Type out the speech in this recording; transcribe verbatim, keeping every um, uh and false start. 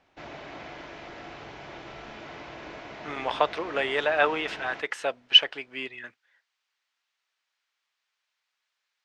مخاطره قليلة أوي، فهتكسب بشكل كبير يعني.